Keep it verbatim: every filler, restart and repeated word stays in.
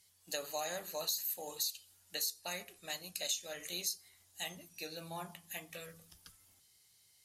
The war was forced despite many casualties and Guillemont entered.